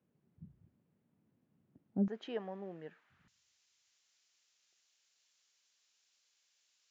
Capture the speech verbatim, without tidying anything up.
А зачем он умер?